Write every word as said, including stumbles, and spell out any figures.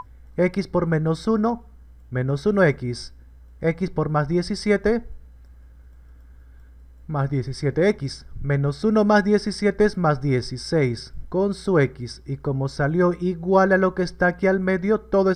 X por menos uno, menos uno x. X por más diecisiete, más diecisiete x. Menos uno más diecisiete es más dieciséis, con su x. Y como salió igual a lo que está aquí al medio, todo